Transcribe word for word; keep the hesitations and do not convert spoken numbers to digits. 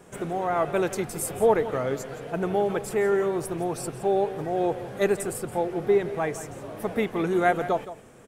The more our ability to support it grows, and the more materials, the more support, the more editor support will be in place for people who have adopted